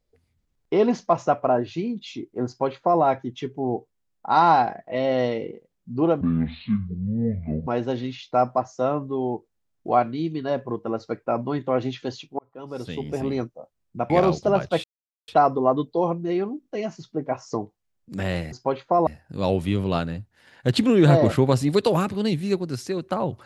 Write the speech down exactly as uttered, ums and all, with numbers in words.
Eles passar pra gente, eles podem falar que, tipo, ah, é, dura meio segundo, mas a gente tá passando o anime, né, pro telespectador, então a gente fez, tipo, uma câmera sim, super sim. lenta. Agora, os telespectadores lá do torneio não tem essa explicação. É. Eles podem falar. É, ao vivo lá, né? É tipo no Yu Yu Hakusho, assim, foi tão rápido que eu nem vi o que aconteceu e tal.